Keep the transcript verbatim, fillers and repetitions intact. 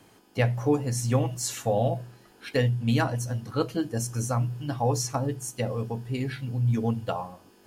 Der Kohäsionsfonds stellt mehr als ein Drittel des gesamten Haushalts der Europäischen Union dar.